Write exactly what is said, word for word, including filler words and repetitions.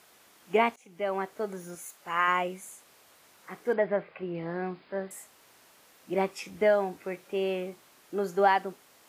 Gratidão a todos os pais, a todas as crianças. Gratidão por ter nos doado